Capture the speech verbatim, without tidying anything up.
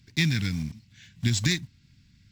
inneren. Dus dit